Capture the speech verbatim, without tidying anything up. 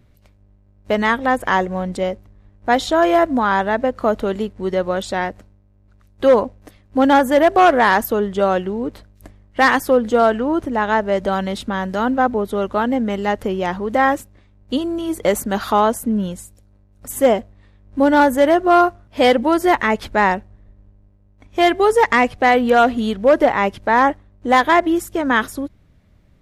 به نقل از المنجد و شاید معرب کاتولیک بوده باشد. دو. مناظره با رأس الجالوت. رأس الجالوت لقب دانشمندان و بزرگان ملت یهود است. این نیز اسم خاص نیست. سه. مناظره با هربوز اکبر. هربوز اکبر یا هیربد اکبر لقبی است که مخصوص